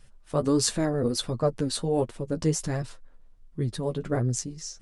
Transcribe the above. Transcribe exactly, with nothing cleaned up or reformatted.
"For those pharaohs forgot the sword for the distaff," retorted Rameses.